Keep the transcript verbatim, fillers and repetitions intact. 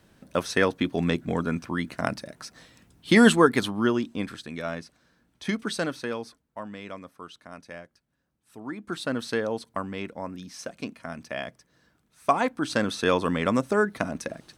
of salespeople make more than three contacts. Here's where it gets really interesting, guys. two percent of sales are made on the first contact. three percent of sales are made on the second contact. five percent of sales are made on the third contact.